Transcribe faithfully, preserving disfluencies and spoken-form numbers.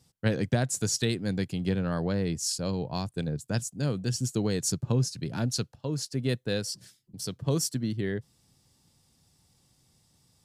right? Like that's the statement that can get in our way so often is that's no, this is the way it's supposed to be. I'm supposed to get this. I'm supposed to be here.